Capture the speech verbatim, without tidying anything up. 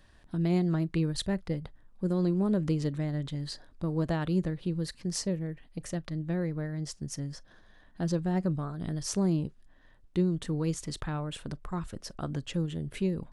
A man might be respected with only one of these advantages, but without either he was considered, except in very rare instances, as a vagabond and a slave, doomed to waste his powers for the profits of the chosen few.